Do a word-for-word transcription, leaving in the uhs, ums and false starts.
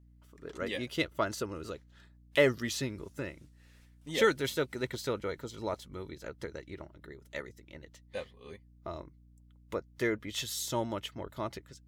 of it, right? Yeah. You can't find someone who's like every single thing. Yeah. Sure, they're still they can still enjoy it because there's lots of movies out there that you don't agree with everything in it. Absolutely. Um, but there would be just so much more content because